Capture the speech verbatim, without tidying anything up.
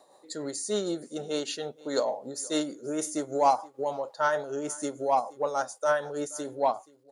to receive in Haitian Creole. You say recevoir one more time, recevoir, one last time, recevoir.